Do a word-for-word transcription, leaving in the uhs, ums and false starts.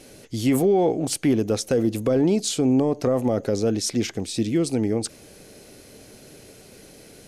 Его успели доставить в больницу, но травмы оказались слишком серьезными, и он